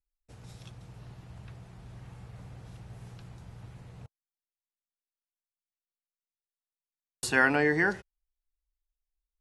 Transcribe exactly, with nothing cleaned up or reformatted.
Sarah know you're here?